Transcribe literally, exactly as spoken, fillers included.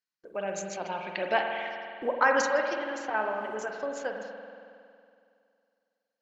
when I was in South Africa. But I was working in a salon. It was a full service